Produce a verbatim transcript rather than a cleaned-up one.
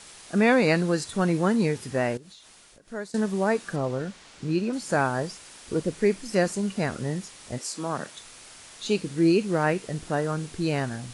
Amarian was twenty-one years of age, a person of light color, medium size, with a prepossessing countenance, and smart. She could read, write, and play on the piano.